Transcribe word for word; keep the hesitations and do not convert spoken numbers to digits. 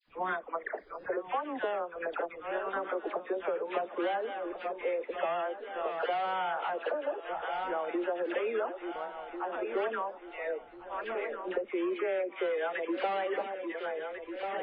una comunicación telefónica donde me transmitieron una preocupación sobre un basural eh, que estaba encontrada al través a las orillas del río. Así que bueno, eh, decidí que, que ameritaba ir a la